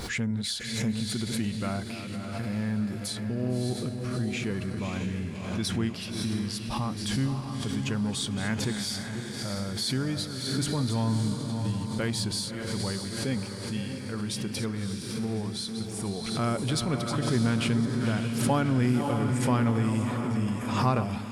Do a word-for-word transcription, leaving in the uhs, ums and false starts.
Thank you for the feedback, and it's all appreciated by me. This week is part two of the General Semantics uh, series. This one's on the basis of the way we think, the Aristotelian laws of thought. Uh, I just wanted to quickly mention that finally, oh finally, the Hara